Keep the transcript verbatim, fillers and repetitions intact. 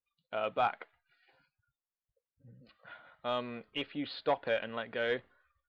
uh, back. Um, if you stop it and let go,